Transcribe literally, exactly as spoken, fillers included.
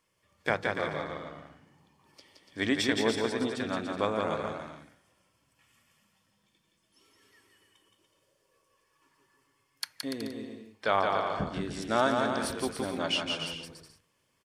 Пятая глава. Величие Господа Нитянанды Баларама. Итак, есть знание, доступное нашим.